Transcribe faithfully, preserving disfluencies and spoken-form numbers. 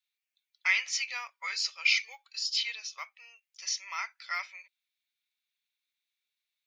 Einziger äußerer Schmuck ist hier das Wappen des Markgrafen